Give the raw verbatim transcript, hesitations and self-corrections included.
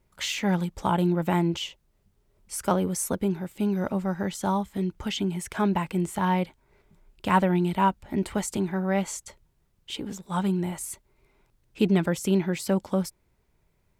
surely plotting revenge. Scully was slipping her finger over herself and pushing his comeback inside, gathering it up and twisting her wrist. She was loving this. He'd never seen her so close.